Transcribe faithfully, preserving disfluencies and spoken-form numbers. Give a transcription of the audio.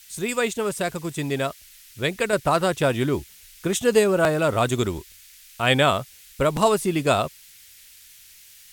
శ్రీవైష్ణవ శాఖకు చెందిన వెంకట తాతాచార్యులు కృష్ణదేవరాయల రాజగురువు. ఆయన ప్రభావశీలిగా